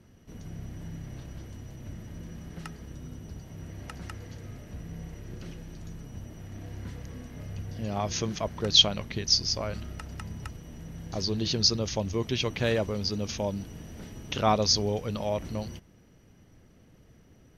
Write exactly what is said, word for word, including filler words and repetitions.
Ja, fünf Upgrades scheinen okay zu sein. Also nicht im Sinne von wirklich okay, aber im Sinne von gerade so in Ordnung.